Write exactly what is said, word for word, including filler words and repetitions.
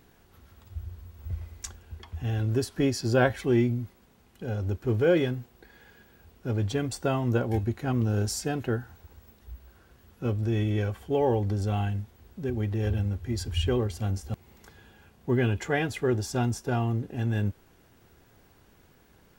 And this piece is actually uh, the pavilion of a gemstone that will become the center of the uh, floral design that we did in the piece of Schiller sunstone. We're going to transfer the sunstone and then